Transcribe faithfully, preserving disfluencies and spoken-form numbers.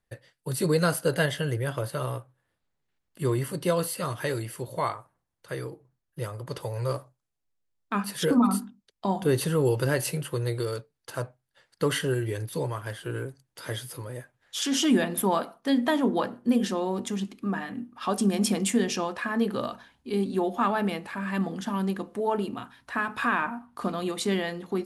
我记得维纳斯的诞生里面好像有一幅雕像，还有一幅画，它有两个不同的。啊，其实，是吗？对，哦。其实我不太清楚那个它都是原作吗？还是还是怎么样？是是原作，但但是我那个时候就是满好几年前去的时候，他那个呃油画外面他还蒙上了那个玻璃嘛，他怕可能有些人会